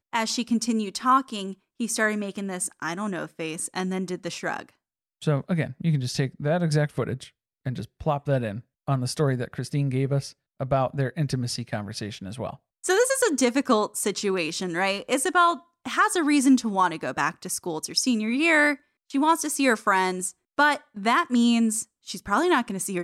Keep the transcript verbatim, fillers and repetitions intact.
As she continued talking, he started making this, I don't know, face and then did the shrug. So again, you can just take that exact footage and just plop that in on the story that Christine gave us about their intimacy conversation as well. So this is a difficult situation, right? Isabel has a reason to want to go back to school. It's her senior year. She wants to see her friends, but that means she's probably not going to see her